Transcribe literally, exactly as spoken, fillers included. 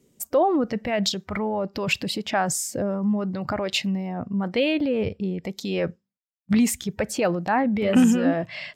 С том, вот опять же, про то, что сейчас модно укороченные модели и такие близкие по телу, да, без mm-hmm.